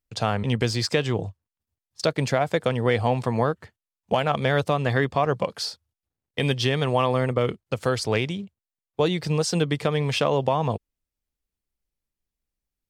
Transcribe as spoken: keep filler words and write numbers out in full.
time in your busy schedule. Stuck in traffic on your way home from work? Why not marathon the Harry Potter books? In the gym and want to learn about the First Lady? Well, you can listen to Becoming Michelle Obama.